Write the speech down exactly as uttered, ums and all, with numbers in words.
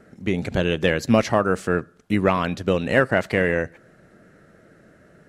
being competitive there. It's much harder for Iran to build an aircraft carrier